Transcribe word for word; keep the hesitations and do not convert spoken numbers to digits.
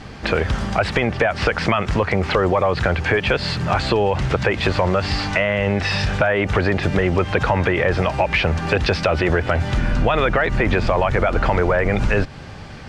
To. I spent about six months looking through what I was going to purchase. I saw the features on this and they presented me with the Kombi as an option. It just does everything. One of the great features I like about the Kombi wagon is